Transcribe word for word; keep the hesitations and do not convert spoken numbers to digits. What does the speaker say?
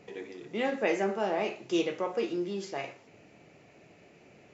you know for example right okay the proper English like